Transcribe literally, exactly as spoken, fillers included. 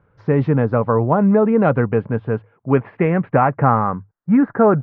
Cision has over one million other businesses with Stamps dot com. Use code